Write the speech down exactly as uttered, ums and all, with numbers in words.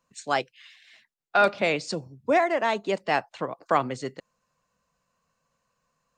It's like, okay, so where did I get that thro from? Is it